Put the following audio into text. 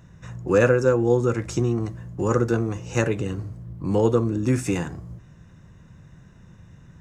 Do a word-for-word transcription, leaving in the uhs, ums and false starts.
Werde wolder kining wordem hergen, modum lufien.